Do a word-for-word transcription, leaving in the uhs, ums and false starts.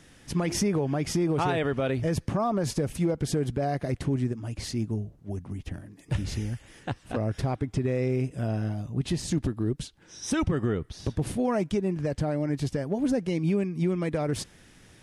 It's Mike Siegel. Mike Siegel. Hi, here. Everybody. As promised a few episodes back, I told you that Mike Siegel would return. And he's here for our topic today, uh, which is supergroups. Supergroups. But before I get into that topic, I want to just add, what was that game you and you and my daughter